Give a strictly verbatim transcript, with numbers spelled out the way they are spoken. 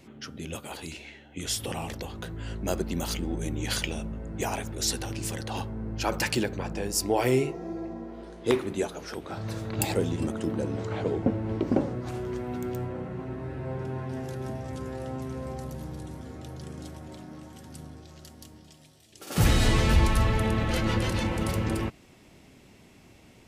شو بدي لك أخي؟ يستر عرضك، ما بدي مخلوق يخلق يعرف بقصة هاد الفرد. شو عم تحكي لك معتز؟ مو عيب؟ هيك بدي اياك ابو شوكات، احرق لي المكتوب لك، احرقه.